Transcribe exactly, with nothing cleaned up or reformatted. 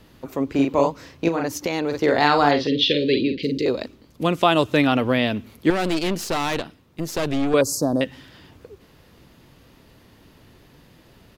from people. You want to stand with your allies and show that you can do it. One final thing on Iran. You're on the inside, inside the U S Senate.